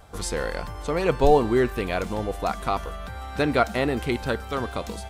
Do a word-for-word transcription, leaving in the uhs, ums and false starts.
surface area. So I made a bowl and weird thing out of normal flat copper. Then got N and K type thermocouples,